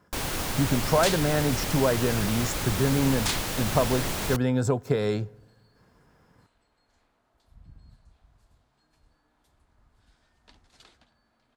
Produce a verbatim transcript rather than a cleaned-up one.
You can try to manage two identities, pretending that in public everything is okay.